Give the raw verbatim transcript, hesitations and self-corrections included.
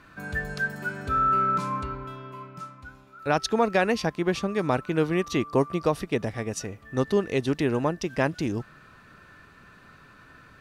রাজকুমার গানে শাকিবের সঙ্গে মার্কিন অভিনেত্রী কোর্টনি কফিকে দেখা গেছে। নতুন এ জুটির রোমান্টিক গানটি